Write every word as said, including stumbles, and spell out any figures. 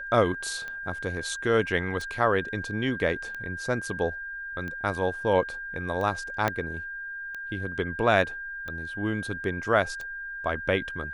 Oates, after his scourging, was carried into Newgate insensible, and, as all thought, in the last agony. He had been bled, and his wounds had been dressed by Bateman.